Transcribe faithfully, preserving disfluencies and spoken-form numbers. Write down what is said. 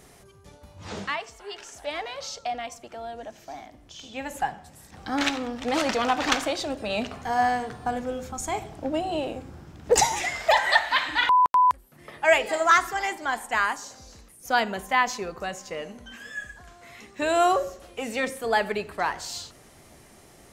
I speak Spanish and I speak a little bit of French. Give us some. Um, Millie, do you want to have a conversation with me? Uh, parlez-vous le français? Oui. All right, so the last one is mustache. So I mustache you a question. Who is your celebrity crush?